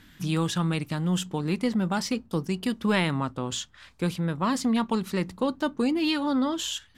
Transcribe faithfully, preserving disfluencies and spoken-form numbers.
δύο Αμερικανούς πολίτες με βάση το δίκαιο του αίματος και όχι με βάση μια πολυφυλετικότητα που είναι γεγονός